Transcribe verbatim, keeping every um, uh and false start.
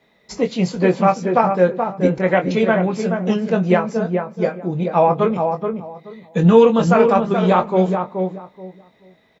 Stecinsul de fras tată dintre cei mai mulți sunt încă în viață, iar unii au adormit. În urmă s-a arătat lui Iacov